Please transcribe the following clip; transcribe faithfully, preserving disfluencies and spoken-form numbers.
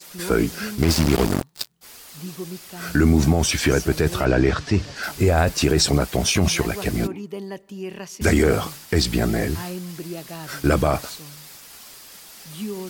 feuilles, mais il y renonce. Le mouvement suffirait peut-être à l'alerter et à attirer son attention sur la camionnette. D'ailleurs, est-ce bien elle? Là-bas,